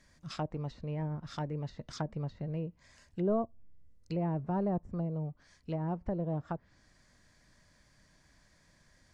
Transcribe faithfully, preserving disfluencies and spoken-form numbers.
אחת עם השנייה, אחת עם, הש... אחת עם השני, לא לאהבה לעצמנו, לאהבת לרעך.